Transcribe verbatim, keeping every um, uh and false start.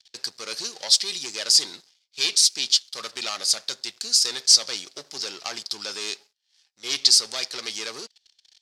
பிறகு ஆஸ்திரேலிய அரசின் hate speech தொடர்பிலான சட்டத்திற்கு செனட் சபை ஒப்புதல் அளித்துள்ளது. நேற்று செவ்வாய்க்கிழமை இரவு